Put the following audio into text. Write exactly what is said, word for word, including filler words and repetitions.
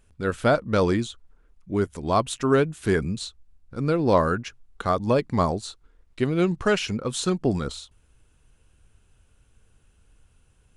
They're fat bellies with lobster-red fins, and their large, cod-like mouths give an impression of simpleness.